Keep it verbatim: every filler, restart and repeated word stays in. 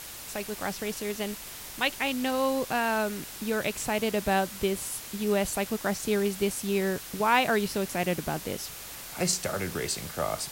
cyclocross racers. And Mike, I know um, you're excited about this U S Cyclocross Series this year. Why are you so excited about this? I started racing cross